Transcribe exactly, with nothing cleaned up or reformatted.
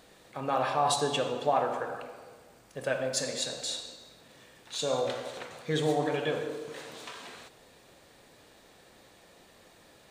I'm not a hostage of a plotter printer, if that makes any sense. So here's what we're going to do.